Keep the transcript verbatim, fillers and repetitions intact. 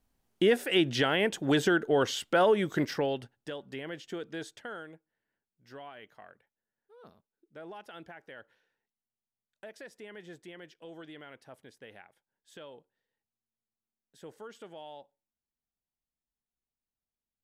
If a giant, wizard, or spell you controlled dealt damage to it this turn, draw a card. Oh. There's a lot to unpack there. Excess damage is damage over the amount of toughness they have. So, so first of all,